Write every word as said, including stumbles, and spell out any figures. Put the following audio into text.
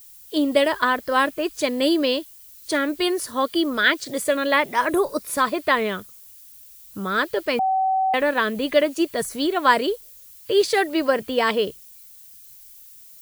ईंदड़ आर्तवार ते चेन्नई में चैंपियंस हॉकी मैच ॾिसण लाइ ॾाढो उत्साहितु आहियां। मां त पंहिंजे रांदीगर जी तस्वीर वारी टी-शर्ट बि वरिती आहे।